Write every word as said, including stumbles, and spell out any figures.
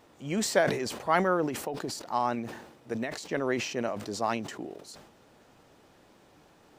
U S E T is primarily focused on the next generation of design tools.